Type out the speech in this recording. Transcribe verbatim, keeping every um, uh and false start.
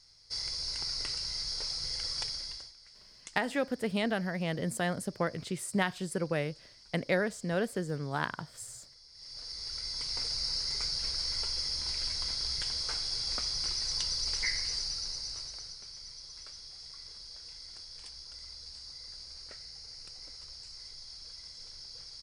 Azriel puts a hand on her hand in silent support, and she snatches it away, and Eris notices and laughs.